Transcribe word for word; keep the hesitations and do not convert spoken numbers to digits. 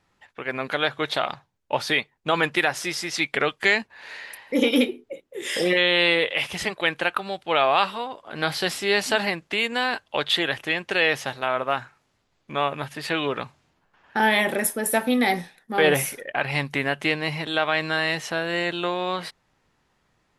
Porque nunca lo he escuchado. ¿O sí? No, mentira, sí, sí, sí, creo que Sí. eh, es que se encuentra como por abajo. No sé si es Argentina o Chile, estoy entre esas, la verdad. No, no estoy seguro. A ver, respuesta final. Pero es Vamos. que Argentina tiene la vaina esa de los...